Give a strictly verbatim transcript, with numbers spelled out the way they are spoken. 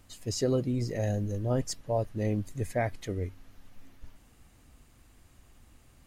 facilities and a night spot named The Factory.